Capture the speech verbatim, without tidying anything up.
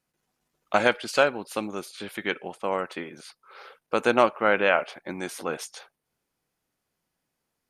I have disabled some of the certificate authorities, but they're not greyed out in this list.